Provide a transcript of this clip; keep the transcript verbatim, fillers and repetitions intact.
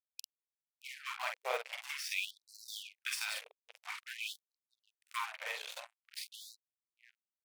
like go to P T C. This is